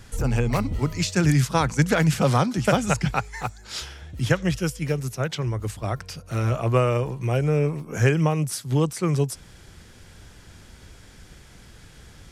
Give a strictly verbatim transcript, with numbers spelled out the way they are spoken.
Dann Hellmann und ich stelle die Fragen. Sind wir eigentlich verwandt? Ich weiß es gar nicht. Ich habe mich das die ganze Zeit schon mal gefragt, äh, aber meine Hellmanns Wurzeln sozusagen